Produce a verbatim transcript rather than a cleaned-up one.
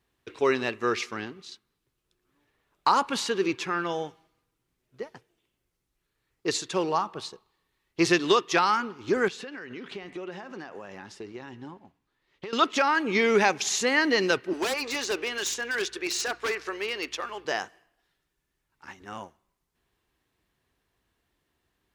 according to that verse, friends. Opposite of eternal death. It's the total opposite. He said, look, John, you're a sinner and you can't go to heaven that way. I said, yeah, I know. Hey, look, John, you have sinned and the wages of being a sinner is to be separated from me in eternal death. I know.